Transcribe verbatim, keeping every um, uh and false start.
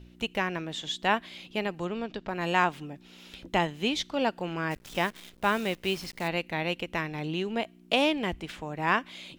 τι κάναμε σωστά για να μπορούμε να το επαναλάβουμε. Τα δύσκολα κομμάτια πάμε επίσης καρέ καρέ και τα αναλύουμε ένα τη φορά